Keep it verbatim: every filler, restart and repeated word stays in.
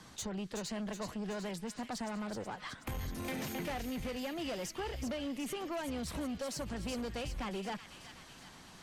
ocho litros se han recogido desde esta pasada madrugada. Carnicería Miguel Square, veinticinco años juntos ofreciéndote calidad,